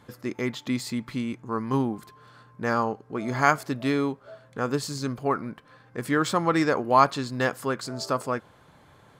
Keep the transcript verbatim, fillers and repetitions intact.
the H D C P removed. Now, what you have to do, now this is important, if you're somebody that watches Netflix and stuff like,